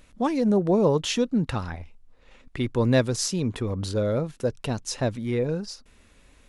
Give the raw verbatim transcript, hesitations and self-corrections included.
Why in the world shouldn't I? People never seem to observe that cats have ears.